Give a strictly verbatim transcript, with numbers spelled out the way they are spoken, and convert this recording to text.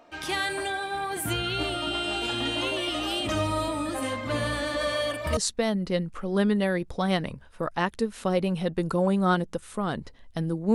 The spend in preliminary planning for active fighting had been going on at the front, and the